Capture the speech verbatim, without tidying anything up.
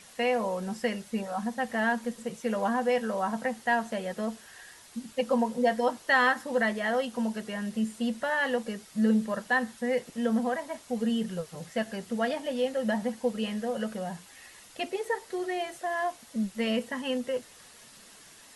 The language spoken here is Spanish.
feo, no sé, si vas a sacar, que si, si lo vas a ver, lo vas a prestar, o sea, ya todo, eh, como, ya todo está subrayado y como que te anticipa lo que, lo importante. Entonces, lo mejor es descubrirlo, o sea, que tú vayas leyendo y vas descubriendo lo que vas. ¿Qué piensas tú de esa, de esa gente